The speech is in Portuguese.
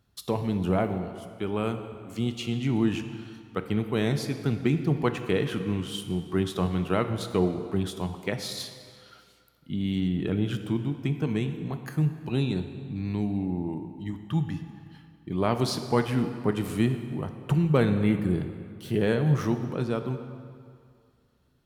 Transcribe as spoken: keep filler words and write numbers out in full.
Storm Dragons pela vinhetinha de hoje. Para quem não conhece, também tem um podcast no, no Brainstorm Dragons, que é o Brainstormcast. E, além de tudo, tem também uma campanha no YouTube. E lá você pode, pode ver a Tumba Negra, que é um jogo baseado